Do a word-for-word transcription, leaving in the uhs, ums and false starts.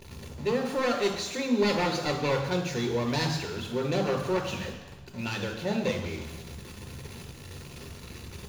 Therefore, extreme lovers of their country or masters were never fortunate, neither can they be.